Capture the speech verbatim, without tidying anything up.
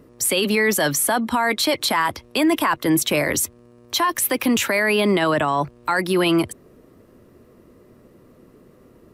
saviors of subpar chit-chat in the captain's chairs. Chuck's the contrarian know-it-all, arguing